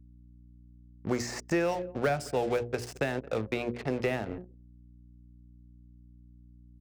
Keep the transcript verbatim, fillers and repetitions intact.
we still wrestle with the sin of being condemned.